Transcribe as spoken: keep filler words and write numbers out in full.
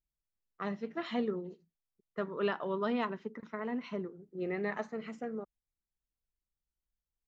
على فكرة حلو. طب لا والله، على فكرة فعلا حلو، يعني انا اصلا حاسة الموضوع.